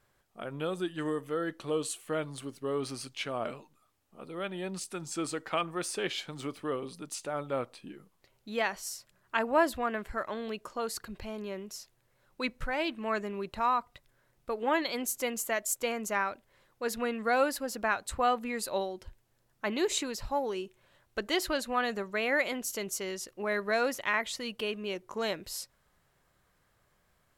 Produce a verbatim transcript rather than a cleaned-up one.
I know that you were very close friends with Rose as a child. Are there any instances or conversations with Rose that stand out to you? Yes, I was one of her only close companions. We prayed more than we talked, but one instance that stands out was when Rose was about twelve years old. I knew she was holy, but this was one of the rare instances where Rose actually gave me a glimpse